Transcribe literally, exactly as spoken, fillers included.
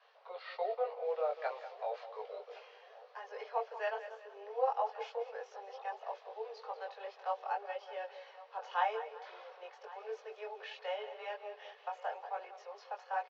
Geschoben oder ganz aufgehoben? Also ich hoffe sehr, dass es nur aufgeschoben ist und nicht ganz aufgehoben. Es kommt natürlich darauf an, welche Parteien die nächste Bundesregierung stellen werden, was da im Koalitionsvertrag